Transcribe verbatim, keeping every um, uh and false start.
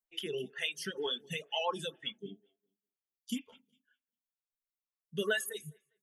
kid or pay Trent or pay all these other people, keep them. But let's say